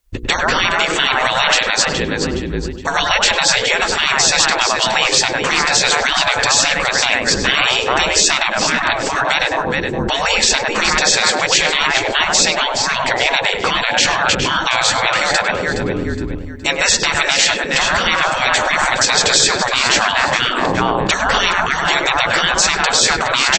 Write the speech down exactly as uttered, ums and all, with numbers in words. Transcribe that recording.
Durkheim defined religion as a religion is a unified system of beliefs and practices relative to sacred things, that is, things set apart and forbidden. Beliefs and practices which unite in one single moral community called a church, all those who adhere to it. In this definition, Durkheim avoids references to supernatural or God. Durkheim argued that the concept of supernatural